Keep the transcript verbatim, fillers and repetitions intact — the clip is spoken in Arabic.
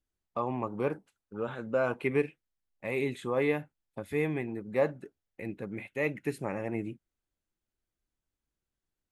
أول ما كبرت الواحد بقى كبر، عقل شوية، ففهم إن بجد أنت محتاج تسمع الأغاني دي.